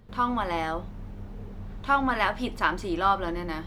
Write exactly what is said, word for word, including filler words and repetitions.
ท่องมาแล้วท่องมาแล้วผิดสามสี่รอบแล้วเนี่ยนะ